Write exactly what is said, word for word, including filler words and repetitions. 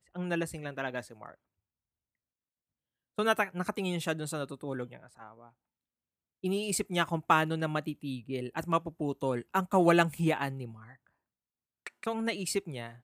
ang nalasing lang talaga si Mark. So nata- nakatingin siya dun sa natutulog niyang asawa. Iniisip niya kung paano na matitigil at mapuputol ang kawalang hiyaan ni Mark. So ang naisip niya,